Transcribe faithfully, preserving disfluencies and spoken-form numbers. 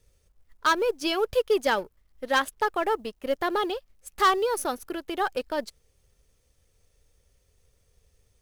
ଆମେ ଯେଉଁଠିକି ଯାଉ, ରାସ୍ତାକଡ଼ ବିକ୍ରେତାମାନେ ସ୍ଥାନୀୟ ସଂସ୍କୃତିର ଏକ